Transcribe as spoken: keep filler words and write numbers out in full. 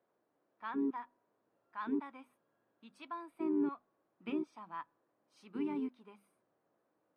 神田、神田です。いちばん線の電車は渋谷行きです。